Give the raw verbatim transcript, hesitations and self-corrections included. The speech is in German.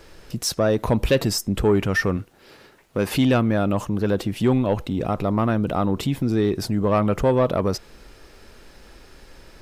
die zwei komplettesten Torhüter schon. Weil viele haben ja noch einen relativ jungen, auch die Adler Mannheim mit Arno Tiefensee ist ein überragender Torwart, aber es